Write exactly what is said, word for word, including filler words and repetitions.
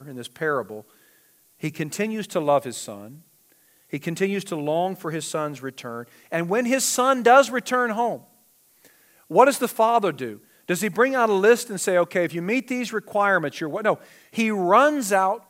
in this parable, he continues to love his son. He continues to long for his son's return. And when his son does return home, what does the father do? Does he bring out a list and say, okay, if you meet these requirements, you're what? No, he runs out